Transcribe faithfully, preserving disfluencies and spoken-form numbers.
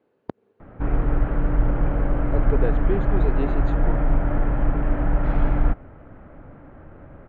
Отгадать песню за десять секунд.